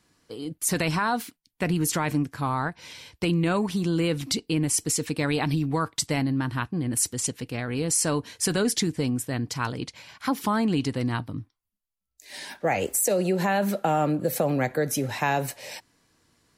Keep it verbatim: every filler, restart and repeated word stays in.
so they have that he was driving the car. They know he lived in a specific area and he worked then in Manhattan in a specific area. So, so those two things then tallied. How finally did they nab him? Right. So you have um, the phone records, you have